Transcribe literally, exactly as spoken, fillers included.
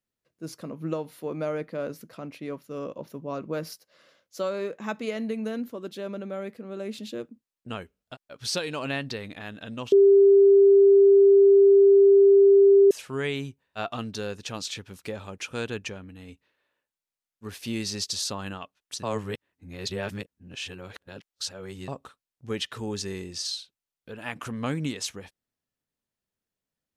this kind of love for America as the country of the of the Wild West. So happy ending then for the German-American relationship? No, uh, certainly not an ending, and, and not three uh, under the chancellorship of Gerhard Schröder. Germany refuses to sign up to the which causes an acrimonious rift